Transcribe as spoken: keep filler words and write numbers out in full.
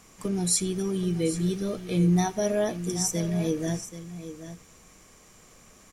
Conocido y bebido en Navarra desde la Edad.